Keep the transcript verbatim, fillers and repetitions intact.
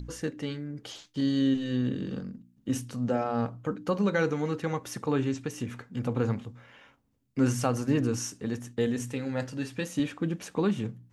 você tem que estudar. Por todo lugar do mundo tem uma psicologia específica. Então, por exemplo, nos Estados Unidos, eles, eles têm um método específico de psicologia.